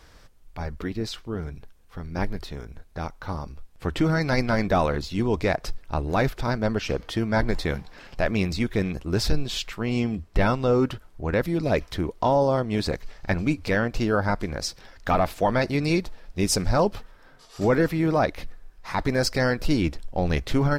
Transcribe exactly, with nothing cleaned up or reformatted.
by Breedis Rune from Magnatune dot com. For two hundred ninety-nine dollars, you will get a lifetime membership to Magnatune. That means you can listen, stream, download, whatever you like to all our music, and we guarantee your happiness. Got a format you need? Need some help? Whatever you like. Happiness guaranteed. Only two hundred